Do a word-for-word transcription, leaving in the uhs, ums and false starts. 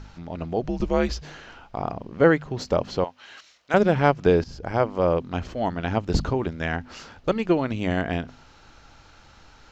on a mobile device. Uh, very cool stuff. So now that I have this, I have uh, my form and I have this code in there. Let me go in here and